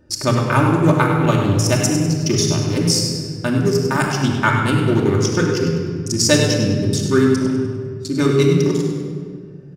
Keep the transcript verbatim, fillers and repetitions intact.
Come out of your app lighting settings just like this, and it is actually happening or the restriction is essentially in screen time. So go into